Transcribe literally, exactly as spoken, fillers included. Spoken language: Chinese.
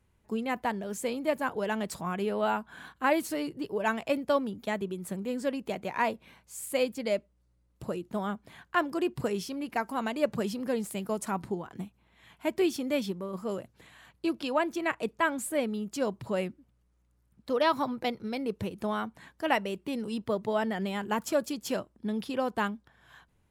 规领蛋落生，你得知画人的材料啊，啊，所以你画人的演倒物件伫面床顶，所以你定定爱洗即个被单。啊，毋过你被芯，你甲看觅，你的被芯可能生菇臭扑完呢，迄对身体是无好诶。尤其阮即仔会当洗面照被。除了方便，毋免入被单，搁来袂顶有伊薄薄安尼啊，六尺七尺，两 kilo 重。